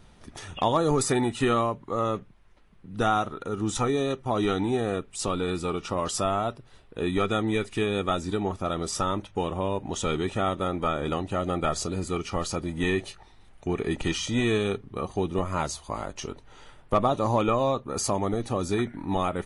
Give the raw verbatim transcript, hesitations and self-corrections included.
آقای حسینی کیا، در روزهای پایانی سال هزار و چهارصد یادم میاد که وزیر محترم سمت بارها مصاحبه کردند و اعلام کردند در سال هزار و چهارصد و یک قرعه کشی خودرو حذف خواهد شد و بعد حالا سامانه تازه معرفی